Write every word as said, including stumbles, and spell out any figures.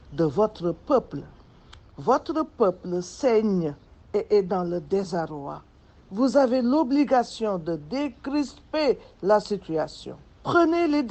de votre peuple. Votre peuple saigne et est dans le désarroi. Vous avez l'obligation de décrisper la situation. Prenez les